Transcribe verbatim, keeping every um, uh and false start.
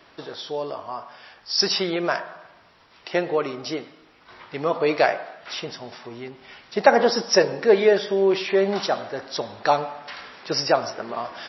试着说了哈，时期已满，天国临近，你们悔改，信从福音。其实大概就是整个耶稣宣讲的总纲，就是这样子的嘛。